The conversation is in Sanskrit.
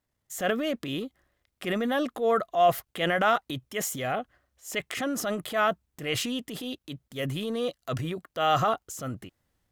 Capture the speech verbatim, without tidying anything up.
सर्वेपि क्रिमिनल् कोड् आफ् कैनडा इत्यस्य सेक्शन् संख्या त्र्यशीतिः इत्यधीने अभियुक्ताः सन्ति।